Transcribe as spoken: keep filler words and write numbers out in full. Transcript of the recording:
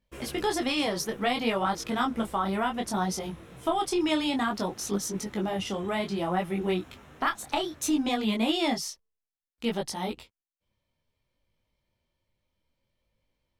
It's because of ears that radio ads can amplify your advertising. forty million adults listen to commercial radio every week. That's eighty million ears, give or take.